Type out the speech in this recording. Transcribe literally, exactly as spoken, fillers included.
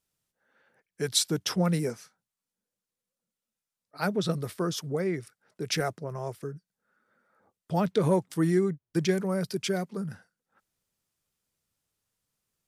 It's the twentieth. I was on the first wave, the chaplain offered. "Point to Hoke for you?" the general asked the chaplain.